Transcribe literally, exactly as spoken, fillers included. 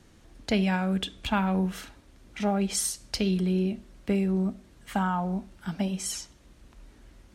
deuawd, prawf, roes, teulu, byw, ddaw, amheus.